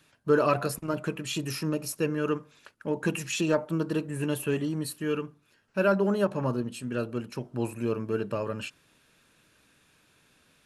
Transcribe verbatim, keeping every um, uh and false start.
Böyle arkasından kötü bir şey düşünmek istemiyorum. O kötü bir şey yaptığımda direkt yüzüne söyleyeyim istiyorum. Herhalde onu yapamadığım için biraz böyle çok bozuluyorum böyle davranış.